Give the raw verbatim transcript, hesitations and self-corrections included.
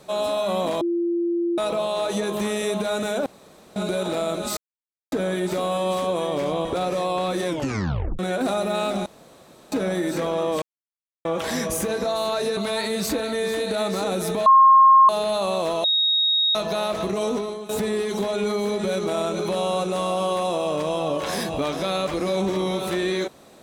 برای دیدن دلم شیدا، برای دیدن حرم شیدا، صدای می شنیدم از با قبره فی قلوب من والا و قبره فی